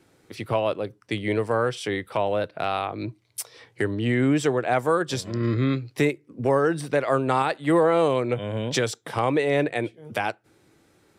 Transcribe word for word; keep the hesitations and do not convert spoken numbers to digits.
if you call it like the universe or you call it um, your muse or whatever, just mm-hmm. th- words that are not your own mm-hmm. just come in and True. that